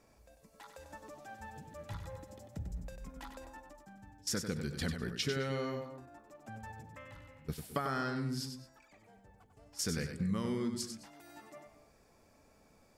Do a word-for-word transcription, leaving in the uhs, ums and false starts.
Set up the temperature, the fans, select modes,